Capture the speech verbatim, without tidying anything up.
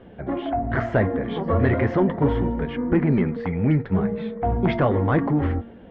Receitas, marcação de consultas, pagamentos e muito mais. Instala o MyCuf